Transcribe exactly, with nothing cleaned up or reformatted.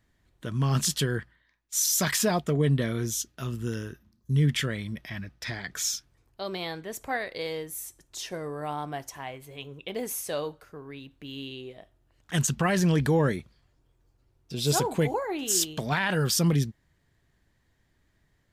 the monster sucks out the windows of the new train and attacks. Oh man, this part is traumatizing. It is so creepy. And surprisingly gory. There's just so a quick gory. splatter of somebody's...